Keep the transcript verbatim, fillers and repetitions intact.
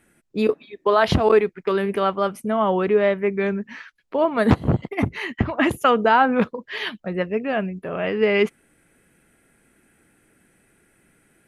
E, e bolacha Oreo, porque eu lembro que ela falava assim, não, a Oreo é vegana. Pô, mano, não é saudável, mas é vegano, então é, é